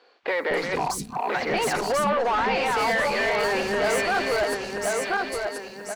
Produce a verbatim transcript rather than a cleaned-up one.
Very, very small. But worldwide, there is